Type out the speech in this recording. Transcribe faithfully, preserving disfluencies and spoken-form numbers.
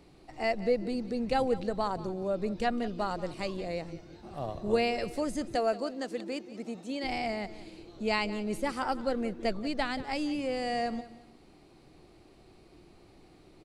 بنجود لبعض وبنكمل بعض الحقيقه يعني. آه. وفرصه تواجدنا في البيت بتدينا يعني مساحه اكبر من التجويد عن اي